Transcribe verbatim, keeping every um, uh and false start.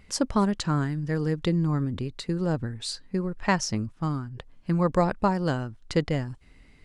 Once upon a time there lived in Normandy two lovers who were passing fond, and were brought by love to death.